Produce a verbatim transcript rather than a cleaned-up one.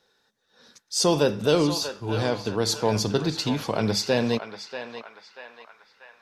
so that those who have the responsibility for understanding